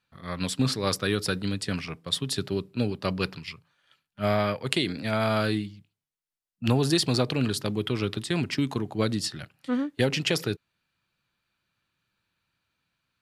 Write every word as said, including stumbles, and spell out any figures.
но смысл остается одним и тем же. По сути, это вот, ну, вот об этом же. А, окей. А, но вот здесь мы затронули с тобой тоже эту тему, чуйка руководителя. Угу. Я очень часто